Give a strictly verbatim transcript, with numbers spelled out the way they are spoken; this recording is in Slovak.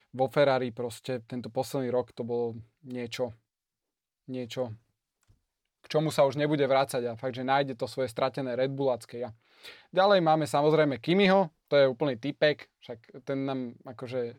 vo Ferrari proste tento posledný rok to bolo niečo, niečo, k čomu sa už nebude vrácať a fakt, že nájde to svoje stratené Red Bullacké ja. Ďalej máme samozrejme Kimiho, to je úplný typek, však ten nám akože